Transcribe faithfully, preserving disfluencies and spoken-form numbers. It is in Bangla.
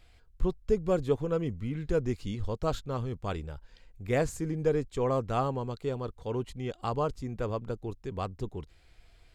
প্রত্যেকবার যখন আমি বিলটা দেখি হতাশ না হয়ে পারি না। গ্যাস সিলিণ্ডারের চড়া দাম আমাকে আমার খরচ নিয়ে আবার চিন্তাভাবনা করতে বাধ্য করছে।